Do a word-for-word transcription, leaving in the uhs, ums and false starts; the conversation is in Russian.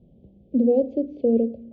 двадцать сорок